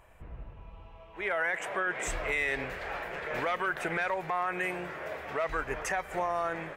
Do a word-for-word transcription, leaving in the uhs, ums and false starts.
We are experts in rubber to metal bonding, rubber to Teflon,